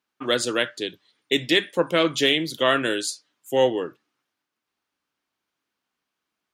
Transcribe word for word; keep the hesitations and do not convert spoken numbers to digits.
resurrected, it did propel James Garner's forward.